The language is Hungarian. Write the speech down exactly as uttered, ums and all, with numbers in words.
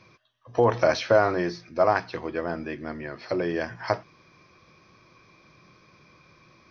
A portás felnéz, de látja, hogy a vendég nem jön feléje, hát